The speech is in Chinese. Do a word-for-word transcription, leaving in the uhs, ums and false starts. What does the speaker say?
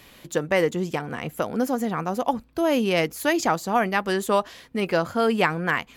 准备的就是羊奶粉。我那时候才想到说，哦，对耶，所以小时候人家不是说那个喝羊奶